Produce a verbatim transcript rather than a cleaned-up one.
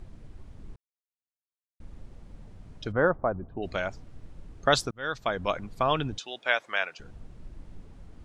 To verify the toolpath, press the Verify button found in the Toolpath Manager.